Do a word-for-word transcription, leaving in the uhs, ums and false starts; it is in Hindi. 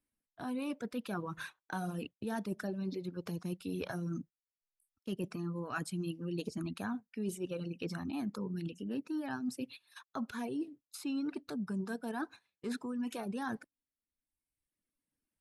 अरे! पता है क्या हुआ? अ, याद है कल मैंने तुझे बताया था कि अ, क्या कहते हैं वो आज हमें वो लेके जाना है क्या क्विज़ वगैरह लेके जाने हैं, तो मैं लेके गई थी आराम से। अब भाई सीन कितना गंदा करा, स्कूल में कह दिया